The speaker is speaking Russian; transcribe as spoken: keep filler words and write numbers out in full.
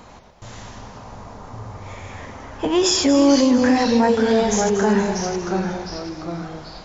Веселенькая поездка.